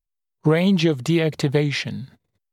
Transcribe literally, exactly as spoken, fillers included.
Range of deactivation.